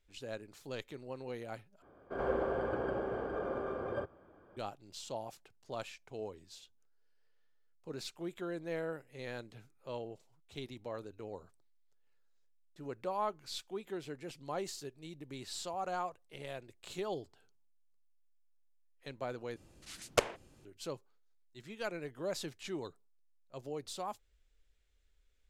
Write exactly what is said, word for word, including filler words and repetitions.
that in Flick, and one way I gotten soft plush toys. Put a squeaker in there, and oh, Katie, bar the door. To a dog, squeakers are just mice that need to be sought out and killed. And by the way, so if you got an aggressive chewer, avoid soft